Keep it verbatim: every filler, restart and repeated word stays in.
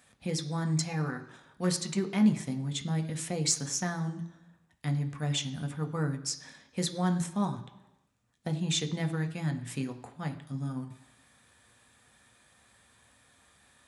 His one terror was to do anything which might efface the sound and impression of her words, his one thought, that he should never again feel quite alone.